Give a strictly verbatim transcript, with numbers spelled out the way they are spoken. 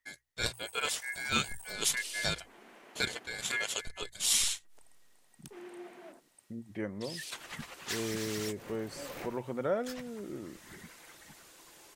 Espera seguridad y puedes enviar el G P S a los androides. Entiendo. Eh, pues por lo general